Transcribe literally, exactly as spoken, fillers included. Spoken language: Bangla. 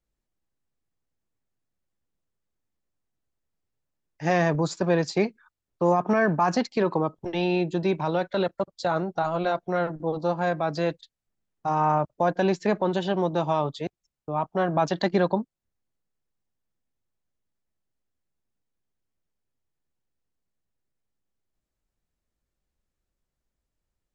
হ্যাঁ, বুঝতে পেরেছি। তো আপনার বাজেট কিরকম? আপনি যদি ভালো একটা ল্যাপটপ চান তাহলে আপনার বোধ হয় বাজেট আহ পঁয়তাল্লিশ থেকে পঞ্চাশের মধ্যে হওয়া উচিত। তো আপনার বাজেটটা কিরকম?